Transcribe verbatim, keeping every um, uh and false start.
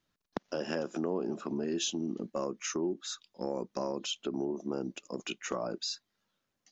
I have no information about troops or about the movement of the tribes.